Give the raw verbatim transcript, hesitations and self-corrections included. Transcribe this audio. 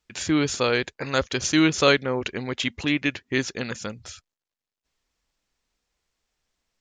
suicide and left a suicide note in which he pleaded his innocence.